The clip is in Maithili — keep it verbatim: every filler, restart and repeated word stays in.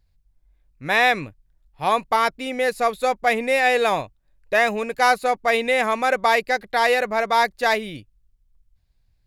मैम, हम पाँतीमे सबसँ पहिने अयलहुँ तेँ हुनकासँ पहिने हमर बाइकक टायर भरबाक चाही।